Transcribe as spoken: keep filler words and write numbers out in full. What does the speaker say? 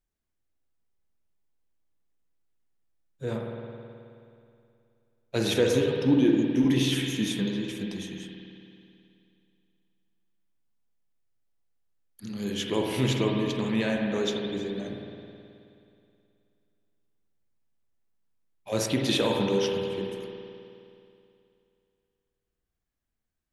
Ja. Also ich weiß nicht, ob du, di- du dich süß findest. Ich finde dich süß. Ich glaube, ich glaube nicht, noch nie einen in Deutschland gesehen, nein. Aber es gibt dich auch in Deutschland auf jeden Fall.